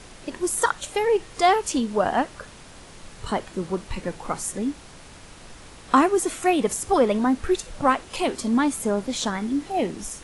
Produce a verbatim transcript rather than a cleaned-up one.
"It was such very dirty work," piped the woodpecker crossly. "I was afraid of spoiling my pretty bright coat and my silver shining hose."